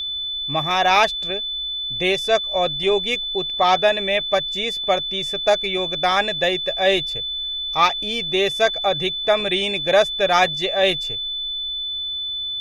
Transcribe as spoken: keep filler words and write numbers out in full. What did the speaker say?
महाराष्ट्र, देशक औद्योगिक उत्पादनमे पच्चीस प्रतिशतक योगदान दैत अछि आ ई देशक अधिकतम ऋणग्रस्त राज्य अछि।